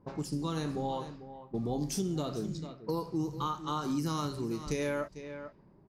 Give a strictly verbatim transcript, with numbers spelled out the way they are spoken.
자꾸 중간에 뭐, 뭐 멈춘다든지 어, 으, 아, 아 이상한 소리 there